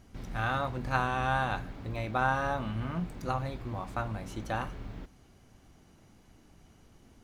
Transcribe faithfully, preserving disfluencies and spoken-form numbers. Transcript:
อ้าวคุณทาเป็นไงบ้างเล่าให้คุณหมอฟังหน่อยสิจ๊ะ